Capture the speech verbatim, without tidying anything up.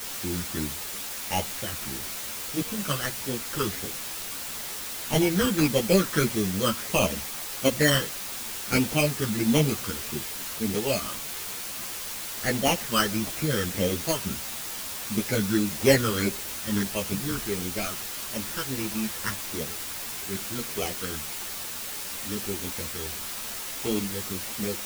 excuses, et cetera. You think of actual cases. And it may be that those cases work fine, but there are uncountably many cases in the world. And that's why these theorems are important, because we generate an impossibility result, and suddenly these axioms, which look like a little bit of a same little snake